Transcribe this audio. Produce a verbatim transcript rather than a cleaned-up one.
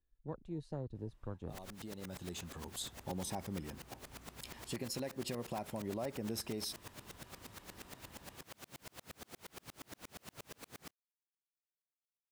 What do you say to this project? Um, D N A methylation probes, almost half a million. So you can select whichever platform you like. In this case,